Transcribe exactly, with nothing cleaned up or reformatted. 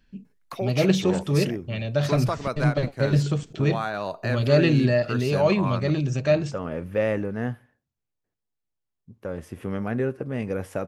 مجال culture السوفت shift وير too. يعني So let's دخل talk about that مجال because السوفت وير while ومجال الاي every اي person ومجال on الذكاء الاصطناعي. Então, é velho, né? Então, esse filme é maneiro também, é engraçado